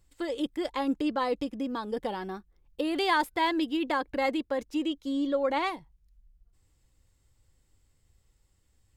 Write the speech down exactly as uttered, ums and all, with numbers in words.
में सिर्फ इक एंटीबायोटिक दी मंग करा नां! एह्दे आस्तै मिगी डाक्टरै दी पर्ची दी की लोड़ ऐ?